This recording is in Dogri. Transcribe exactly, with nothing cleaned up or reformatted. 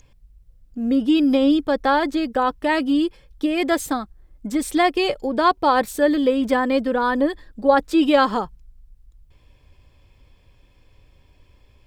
मिगी नेईं पता जे गाह्कै गी केह् दस्सां जिसलै के उ'दा पार्सल लेई जाने दुरान गोआची गेआ हा।